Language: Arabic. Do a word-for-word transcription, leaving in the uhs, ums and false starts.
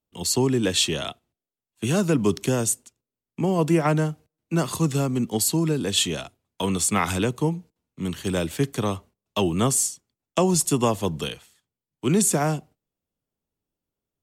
أصول الأشياء. في هذا البودكاست مواضيعنا نأخذها من أصول الأشياء أو نصنعها لكم من خلال فكرة أو نص أو استضافة ضيف، ونسعى